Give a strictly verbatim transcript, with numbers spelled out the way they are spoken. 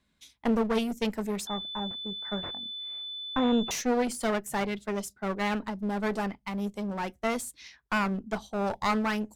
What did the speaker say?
and the way you think of yourself as a person. I am truly so excited for this program. I've never done anything like this. Um, the whole online